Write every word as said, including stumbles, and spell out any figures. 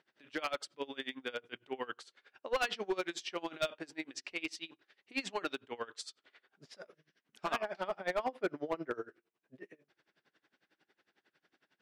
the jocks bullying the, the dorks. Elijah Wood is showing up. His name is Casey. He's one of the dorks. So, huh. I, I often wonder,